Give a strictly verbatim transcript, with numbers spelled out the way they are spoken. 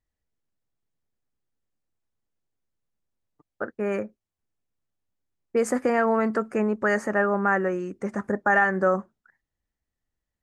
Porque piensas que en algún momento Kenny puede hacer algo malo y te estás preparando.